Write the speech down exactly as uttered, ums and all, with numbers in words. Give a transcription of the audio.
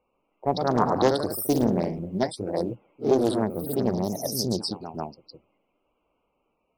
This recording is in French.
contrairement à d'autres phénomènes naturels et rejoint comme phénomène asymétrique lente.